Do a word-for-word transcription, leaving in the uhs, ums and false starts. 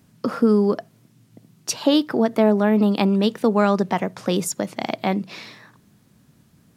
who take what they're learning and make the world a better place with it. And